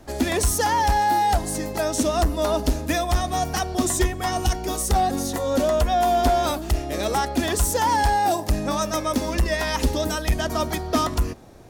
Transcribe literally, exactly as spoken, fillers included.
Cresceu, se transformou, deu a volta por cima, ela cansou de chororô. Ela cresceu, é uma nova mulher, toda linda, top, top.